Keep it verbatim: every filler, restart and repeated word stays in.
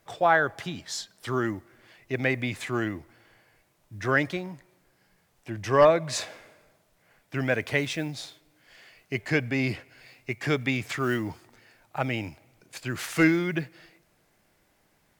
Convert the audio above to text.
acquire peace through, it may be through drinking, through drugs, through medications. It could be, it could be through, I mean, through food.